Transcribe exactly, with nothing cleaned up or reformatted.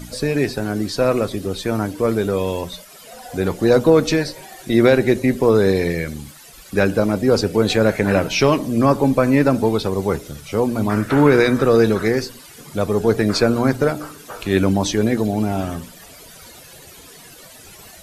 hacer es analizar la situación actual de los, de los cuidacoches y ver qué tipo de, de alternativas se pueden llegar a generar. Yo no acompañé tampoco esa propuesta. Yo me mantuve dentro de lo que es la propuesta inicial nuestra, que lo mocioné como una...